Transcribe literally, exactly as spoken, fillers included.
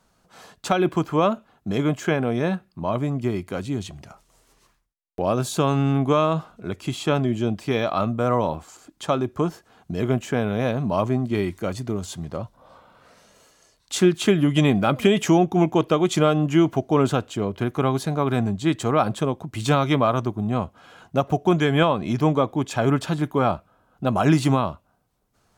찰리 푸트와 메건 트레이너의 마빈 게이까지 이어집니다. 왓슨과 레키샤 뉴전트의 I'm Better Off, 찰리 푸트, 메건 트레이너의 마빈 게이까지 들었습니다. 칠칠육이 님, 남편이 좋은 꿈을 꿨다고 지난주 복권을 샀죠. 될 거라고 생각을 했는지 저를 앉혀놓고 비장하게 말하더군요. 나 복권 되면 이 돈 갖고 자유를 찾을 거야. 나 말리지 마.